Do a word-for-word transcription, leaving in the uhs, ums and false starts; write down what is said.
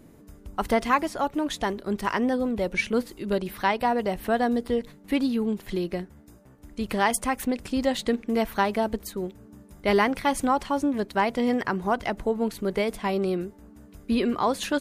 Auf der Tagesordnung stand unter anderem der Beschluss über die Freigabe der Fördermittel für die Jugendpflege. Die Kreistagsmitglieder stimmten der Freigabe zu. Der Landkreis Nordhausen wird weiterhin am Horterprobungsmodell teilnehmen. Wie im Ausschuss